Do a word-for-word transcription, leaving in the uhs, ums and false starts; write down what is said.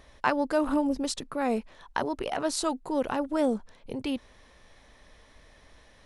I will go home with Mister Gray. I will be ever so good. I will, indeed.